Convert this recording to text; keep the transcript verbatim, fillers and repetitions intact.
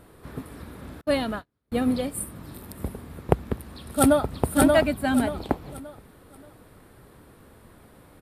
小山よみです。このさんかげつ余り